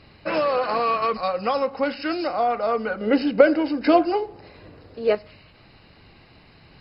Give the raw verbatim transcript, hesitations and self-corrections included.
Uh, uh, another question. Uh, uh, Missus Bento from Cheltenham? Yes.